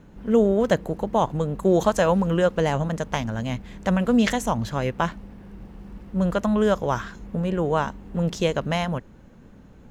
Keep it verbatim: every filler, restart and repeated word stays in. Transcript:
รู้แต่กูก็บอกมึงกูเข้าใจว่ามึงเลือกไปแล้วเพราะมันจะแต่งแล้วไงแต่มันก็มีแค่สองช้อยปะมึงก็ต้องเลือกว่ะกูไม่รู้อ่ะมึงเคลียร์กับแม่หมด